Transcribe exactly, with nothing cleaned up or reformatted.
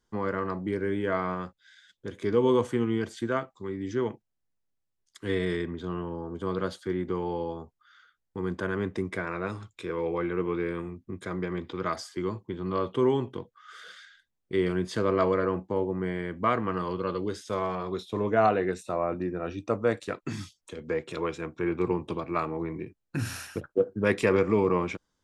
era una birreria, perché dopo che ho finito l'università, come ti dicevo, eh, mi sono, mi sono trasferito momentaneamente in Canada, che avevo voglia proprio di un, un cambiamento drastico, quindi sono andato a Toronto e ho iniziato a lavorare un po' come barman. Ho trovato questa, questo locale che stava lì nella città vecchia, cioè vecchia, poi sempre di Toronto parliamo, quindi vecchia per loro, cioè,